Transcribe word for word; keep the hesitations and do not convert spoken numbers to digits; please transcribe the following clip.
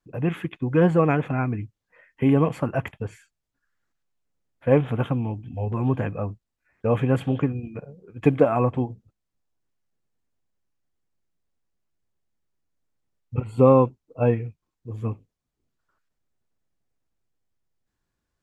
تبقى بيرفكت وجاهزه وانا عارف انا هعمل ايه. هي ناقصه الاكت بس. فاهم؟ فده كان مو- موضوع متعب قوي. لو في ناس ممكن بتبدا على طول. بالظبط، ايوه، بالظبط.